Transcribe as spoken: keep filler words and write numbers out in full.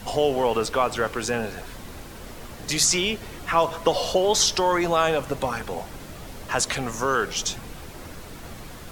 the whole world as God's representative. Do you see how the whole storyline of the Bible has converged